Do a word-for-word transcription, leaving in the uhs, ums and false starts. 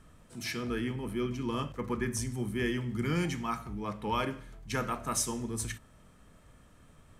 puxando aí um novelo de lã para poder desenvolver aí um grande marco regulatório de adaptação a mudanças climáticas.